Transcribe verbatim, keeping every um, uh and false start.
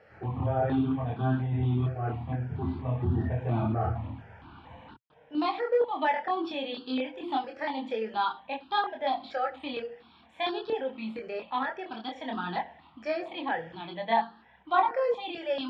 മെഹബൂബ് വടക്കാഞ്ചേരി എഴുതി സംവിധാനം ചെയ്യുന്ന എട്ടാമത് ഷോർട്ട് ഫിലിം സെവന്റി റുപ്പീസിന്റെ ആദ്യ പ്രദർശനമാണ് ജയശ്രീ ഹാളിൽ നടന്നത്. വടക്കാഞ്ചേരിയിലെയും